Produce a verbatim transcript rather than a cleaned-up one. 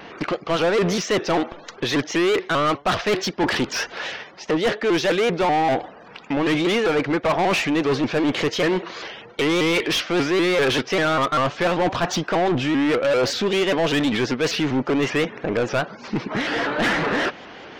quand j'avais dix-sept ans, j'étais un parfait hypocrite. C'est-à-dire que j'allais dans mon église avec mes parents, je suis né dans une famille chrétienne, et je faisais, j'étais un, un fervent pratiquant du euh, sourire évangélique. Je ne sais pas si vous connaissez, comme ça.